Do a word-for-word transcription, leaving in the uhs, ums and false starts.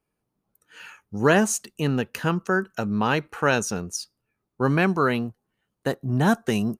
Rest in the comfort of my presence, remembering that nothing